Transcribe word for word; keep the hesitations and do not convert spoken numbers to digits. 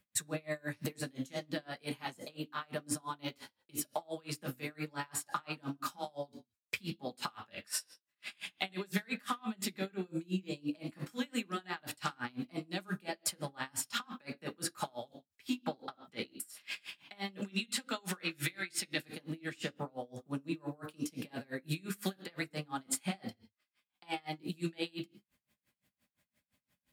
to where there's an agenda, it has eight items on it. It's always the very last item called people topics. And it was very common to go to a meeting and completely run out of time and never get to the last topic that was called people updates. And when you took over a very significant leadership role when we were working together, you flipped everything on its head. And you made